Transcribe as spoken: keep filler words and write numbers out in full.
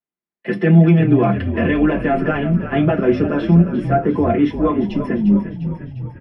Este mugimenduak erregulatzeaz gain, hainbat gaixotasun izateko arriskua gutxitzen du.